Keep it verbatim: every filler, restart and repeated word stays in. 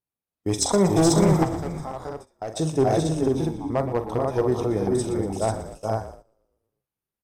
Бяцхан хүүгэн харахад ажил дэвжил маг бодоход хавилуу явж юм да.